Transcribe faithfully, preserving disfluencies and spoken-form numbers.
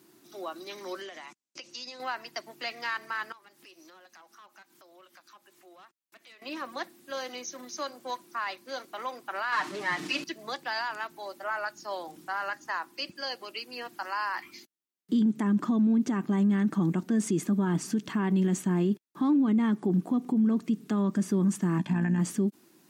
ตัวมันยังล้นเลยได้ตะกี้ยังว่ามีแต่พวกแรงงานมาเนาะมันปิ่นเนาะแล้วก็เอาเข้ากักโตแล้วก็เข้าไปปัวเดี๋ยวนี้หาหมดเลยในชุมชนพวกขายเครื่องตะลงตลาดนี่ฮะปิดจนหมดแล้วล่ะโบตลาดรักส่งตลาดรักษาปิดเลยบ่ได้มีตลาดอิงตามข้อมูลจากรายงานของดร.ศรีสวัสดิ์สุทธานิรไสห้องหัวหน้ากลุ่มควบคุมโรคติดต่อกระทรวงสาธารณสุข